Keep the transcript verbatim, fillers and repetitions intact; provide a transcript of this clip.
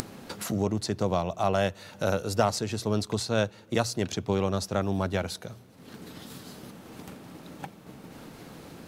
v úvodu citoval, ale zdá se, že Slovensko se jasně připojilo na stranu Maďarska.